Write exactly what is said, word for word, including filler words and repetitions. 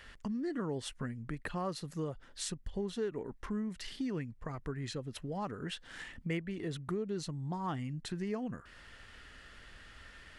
a mineral spring because of the supposed or proved healing properties of its waters may be as good as a mine to the owner.